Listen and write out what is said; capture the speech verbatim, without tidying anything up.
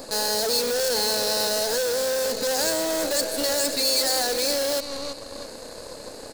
ماء فأنبتنا فيها من